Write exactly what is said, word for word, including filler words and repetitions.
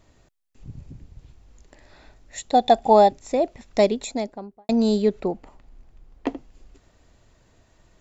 что такое цепь вторичной компании youtube